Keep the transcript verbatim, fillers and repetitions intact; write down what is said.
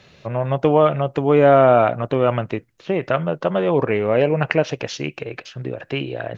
No, no te voy, a- no te voy a, no te voy a mentir. Sí, está, me- está medio aburrido. Hay algunas clases que sí, que, que son divertidas,